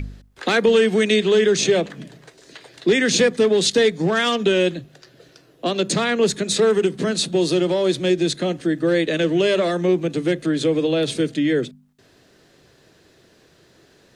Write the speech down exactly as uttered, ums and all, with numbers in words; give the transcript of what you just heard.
I believe we need leadership. Leadership that will stay grounded on the timeless conservative principles that have always made this country great and have led our movement to victories over the last fifty years.